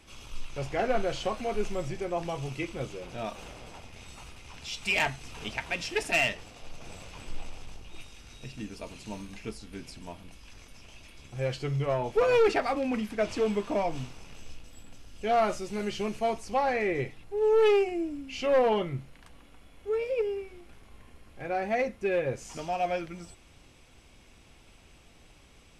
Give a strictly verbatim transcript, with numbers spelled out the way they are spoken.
Das Geile an der Schockmod ist, man sieht dann auch mal, wo Gegner sind. Ja. Stirbt! Ich hab meinen Schlüssel! Ich liebe es ab und zu mal mit dem Schlüssel wild zu machen. Ach ja, stimmt, nur auf. Uh, ich habe Ammo-Modifikation bekommen. Ja, es ist nämlich schon V zwei. Ui. Schon. Ui. And I hate this. Normalerweise bin ich...